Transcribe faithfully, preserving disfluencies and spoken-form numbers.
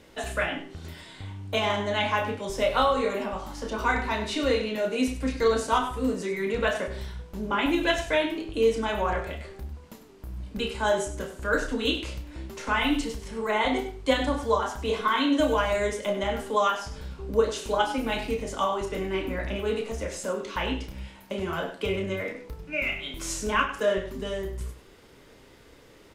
best friend. And then I had people say, oh, you're gonna have a, such a hard time chewing, you know, these particular soft foods are your new best friend. My new best friend is my water pick. Because the first week, trying to thread dental floss behind the wires and then floss, which flossing my teeth has always been a nightmare anyway because they're so tight. And, you know, I'll get in there and snap the, the